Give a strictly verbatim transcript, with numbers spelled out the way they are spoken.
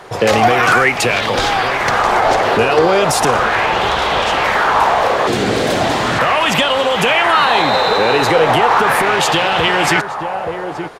And he made a great tackle. Now Winston. Oh, he's got a little daylight. And he's going to get the first down here as he...